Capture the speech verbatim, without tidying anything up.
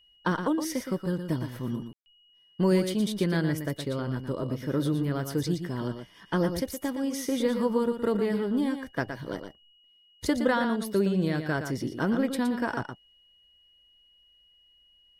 A on se chopil telefonu. Moje čínština nestačila na to, abych rozuměla, co říkal, ale představuji si, že hovor proběhl nějak takhle. Před bránou stojí nějaká cizí Angličanka a